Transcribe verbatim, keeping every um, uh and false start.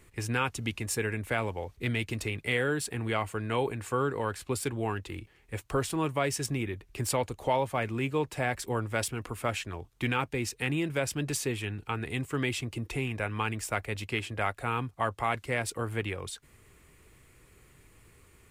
is not to be considered infallible. It may contain errors, and we offer no inferred or explicit warranty. If personal advice is needed, consult a qualified legal, tax, or investment professional. Do not base any investment decision on the information contained on mining stock education dot com, our podcasts, or videos.